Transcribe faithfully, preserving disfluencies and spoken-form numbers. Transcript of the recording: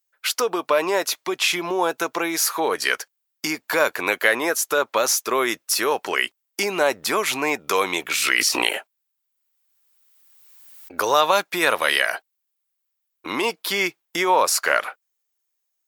чтобы понять, почему это происходит, и как, наконец-то, построить теплый и надежный домик жизни. Глава первая. Микки и Оскар.